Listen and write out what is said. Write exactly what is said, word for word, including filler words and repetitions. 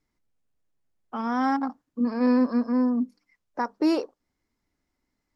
Ah, mm, mm, mm. Tapi